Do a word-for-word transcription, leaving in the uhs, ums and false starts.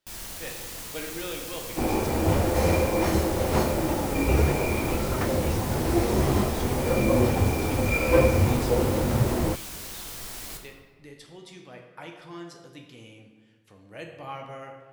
fit, but it really will because they're told to you by icons of the game, from Red Barber